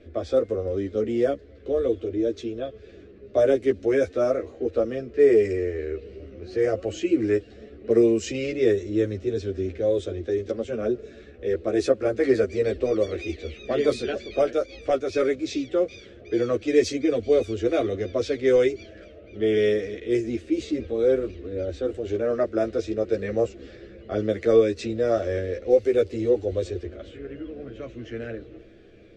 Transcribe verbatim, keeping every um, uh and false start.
pasar por una auditoría con la autoridad china para que pueda estar justamente, eh, sea posible producir y, y emitir el certificado sanitario internacional eh, para esa planta que ya tiene todos los registros. Falta, falta, falta ese requisito, pero no quiere decir que no pueda funcionar. Lo que pasa es que hoy eh, es difícil poder eh, hacer funcionar una planta si no tenemos al mercado de China eh, operativo, como es este caso. ¿Cómo comenzó a funcionar?